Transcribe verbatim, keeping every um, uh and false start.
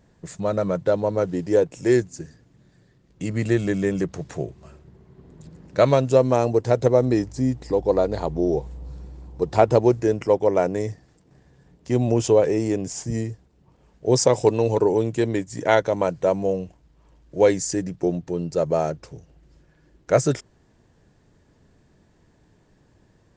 le fumana matamo a mabedi a tletse ebile le leng le phophoma. Ka mantswe a mang bothata ba metsi Tlokolane ha boa. Bothata bo teng Tlokolane ke mmuso wa A N C o sa kgoneng hore o nke metsi a ka matamong wa ise dipompong tsa batho. Ka se